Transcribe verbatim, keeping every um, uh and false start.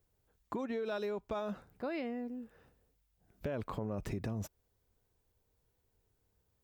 God jul allihopa! God jul! Välkomna till dans.